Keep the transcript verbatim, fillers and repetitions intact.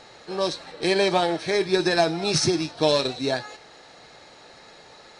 el Evangelio de la misericordia.